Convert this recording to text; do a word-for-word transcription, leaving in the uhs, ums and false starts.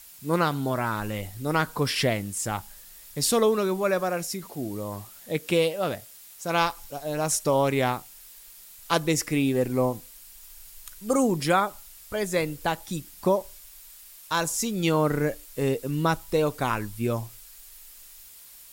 non ha morale, non ha coscienza, è solo uno che vuole pararsi il culo e che, vabbè, sarà la, la storia a descriverlo. Brugia presenta Chicco al signor eh, Matteo Calvio.